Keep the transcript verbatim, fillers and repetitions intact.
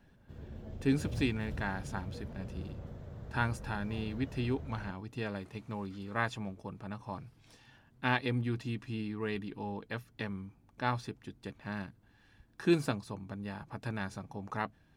ถึง สิบสี่นาฬิกาสามสิบนาที ทางสถานีวิทยุมหาวิทยาลัยเทคโนโลยีราชมงคลพระนคร อาร์ เอ็ม ยู ที พี Radio เอฟ เอ็ม เก้าสิบจุดเจ็ดห้า คลื่นสังสมปัญญาพัฒนาสังคมครับ